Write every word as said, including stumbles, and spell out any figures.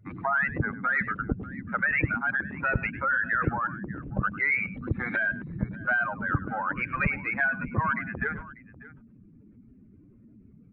inclined to favor committing the one hundred seventy-third Airborne Brigade to that battle, therefore. He believes he has authority to do so.